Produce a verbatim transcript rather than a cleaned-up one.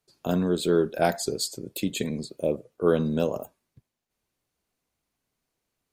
unreserved access to the teachings of Aaron Milla.